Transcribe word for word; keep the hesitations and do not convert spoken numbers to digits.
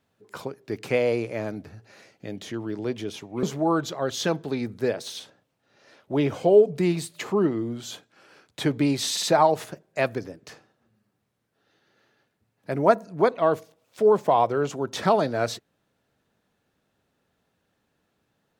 decay and into religious roots. Those words are simply this: we hold these truths to be self-evident. And what, what our forefathers were telling us,